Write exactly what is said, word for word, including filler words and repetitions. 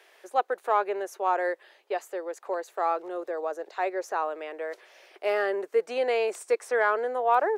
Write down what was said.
There's leopard frog in this water. Yes, there was chorus frog. No, there wasn't tiger salamander. And the D N A sticks around in the water